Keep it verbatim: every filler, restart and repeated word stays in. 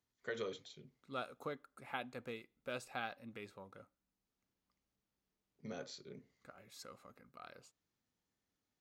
Congratulations, dude. Let, quick hat debate. Best hat in baseball, go. Mets, dude. God, you're so fucking biased.